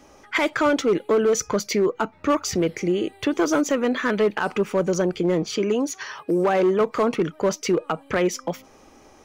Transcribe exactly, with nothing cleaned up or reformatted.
Headcount will always cost you approximately two thousand seven hundred up to four thousand Kenyan shillings, while low count will cost you a price of